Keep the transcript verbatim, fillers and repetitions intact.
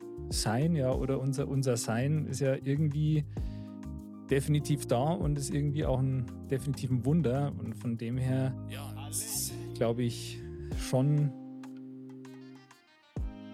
Sein, ja, oder unser, unser Sein ist ja irgendwie definitiv da und ist irgendwie auch ein definitiv ein Wunder. Und von dem her, ja, glaube ich, schon